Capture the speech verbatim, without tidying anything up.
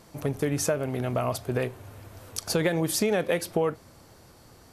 one point three seven million barrels per day. So again, we've seen at export